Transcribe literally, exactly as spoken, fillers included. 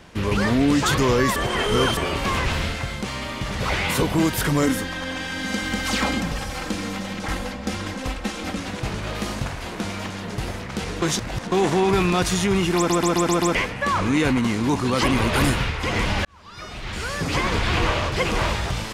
もう一度合図。そこを捕まえるぞ。方法が街中に広がる。むやみに動くわけにはいかねえ。